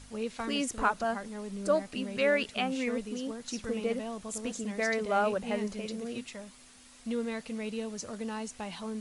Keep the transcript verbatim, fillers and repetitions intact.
Please, Papa, don't be very angry with me, she pleaded, speaking very low and hesitatingly. New American Radio was organized by Helen